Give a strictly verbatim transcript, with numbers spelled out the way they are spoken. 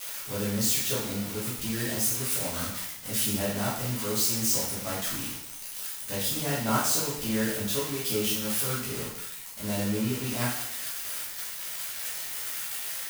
whether Mister Tilton would have appeared as the reformer if he had not been grossly insulted by Tweed, that he had not so appeared until the occasion referred to, and that immediately after